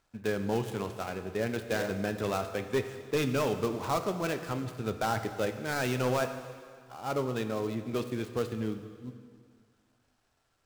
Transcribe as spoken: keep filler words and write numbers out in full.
the emotional side of it. They understand yeah. the mental aspect. They they know, but how come when it comes to the back, it's like, nah, you know what? I don't really know. You can go see this person who